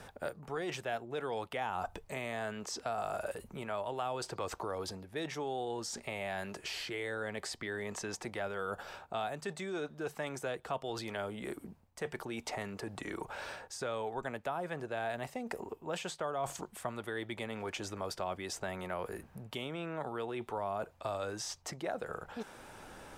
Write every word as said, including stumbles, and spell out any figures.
uh, bridge that literal gap and, uh, you know, allow us to both grow as individuals and share in experiences together, uh, and to do the, the things that couples, you know, you typically tend to do. So we're going to dive into that. And I think let's just start off from the very beginning, which is the most obvious thing. You know, gaming really brought us together.